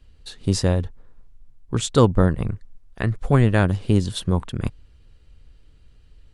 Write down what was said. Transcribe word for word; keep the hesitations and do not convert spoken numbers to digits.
he said, were still burning, and pointed out a haze of smoke to me.